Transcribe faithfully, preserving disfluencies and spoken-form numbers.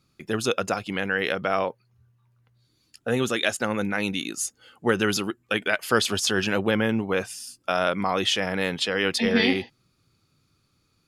there was a, a documentary about, I think it was like S N L in the nineties, where there was a, like that first resurgence of women with uh, Molly Shannon, Sherry O'Terry. Mm-hmm.